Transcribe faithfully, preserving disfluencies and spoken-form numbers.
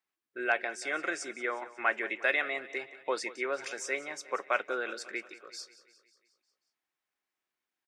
La canción recibió, mayoritariamente, positivas reseñas por parte de los críticos.